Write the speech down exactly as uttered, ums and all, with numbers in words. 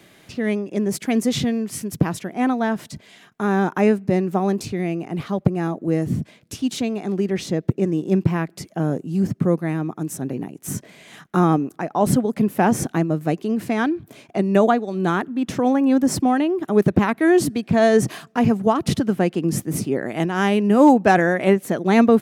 volunteering in this transition since Pastor Anna left. Uh, I have been volunteering and helping out with teaching and leadership in the Impact uh, Youth Program on Sunday nights. Um, I also will confess I'm a Viking fan, and no, I will not be trolling you this morning with the Packers because I have watched the Vikings this year, and I know better. It's at Lambeau